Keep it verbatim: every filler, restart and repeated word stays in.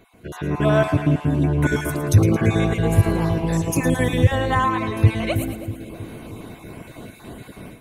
To realize it.